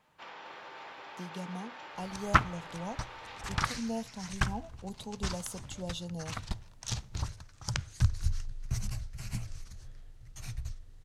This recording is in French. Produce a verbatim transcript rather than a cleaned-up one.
Des gamins allièrent leurs doigts et tournèrent en riant autour de la septuagénaire.